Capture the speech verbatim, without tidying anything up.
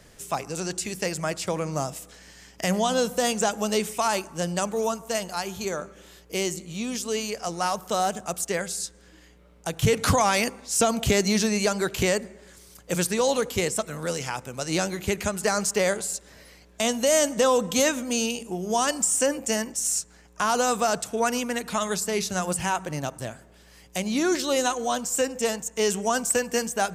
Fight. Those are the two things my children love. And one of the things that when they fight, the number one thing I hear is usually a loud thud upstairs, a kid crying, some kid, usually the younger kid. If it's the older kid, something really happened, but the younger kid comes downstairs, and then they'll give me one sentence out of a twenty minute conversation that was happening up there. And usually in that one sentence is one sentence that